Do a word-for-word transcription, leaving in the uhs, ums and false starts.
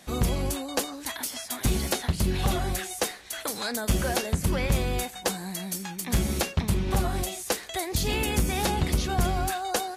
Ooh, I just want you to touch me. Boys, when a girl is with one, mm-mm. Boys, then she's in control.